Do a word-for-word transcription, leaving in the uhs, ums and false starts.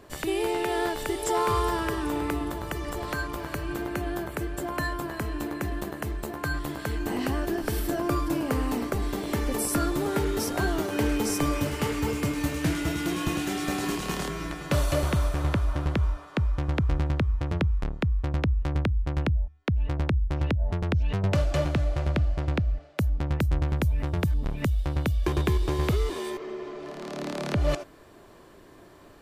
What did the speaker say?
Fear of the dark, I have a phobia that someone's always